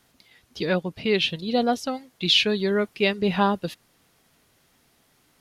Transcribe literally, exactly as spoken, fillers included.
Die europäische Niederlassung, die Shure Europe GmbH,